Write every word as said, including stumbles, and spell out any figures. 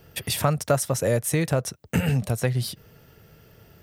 Ich fand das, was er erzählt hat, tatsächlich